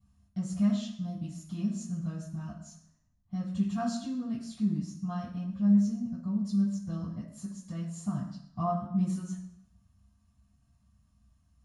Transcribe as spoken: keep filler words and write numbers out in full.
As cash may be scarce in those parts, have to trust you will excuse my enclosing a goldsmith's bill at six days' sight on Messrs